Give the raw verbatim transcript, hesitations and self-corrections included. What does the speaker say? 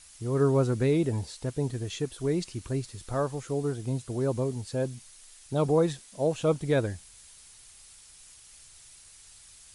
The order was obeyed, and stepping to the ship's waist, he placed his powerful shoulders against the whaleboat and said, "Now, boys, all shove together."